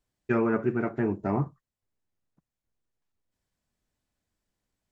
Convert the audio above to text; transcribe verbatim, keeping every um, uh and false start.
Yo hago la primera pregunta, ¿va?